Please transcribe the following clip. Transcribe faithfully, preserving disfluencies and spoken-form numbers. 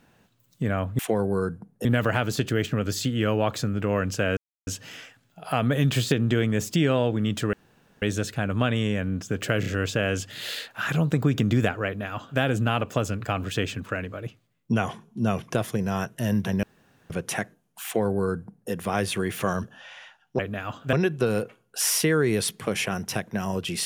you know, forward. You never have a situation where the C E O walks in the door and says, I'm interested in doing this deal. We need to raise this kind of money. And the treasurer says, I don't think we can do that right now. That is not a pleasant conversation for anybody. No, no, definitely not. And I know of a tech forward advisory firm right now. When did the serious push on technology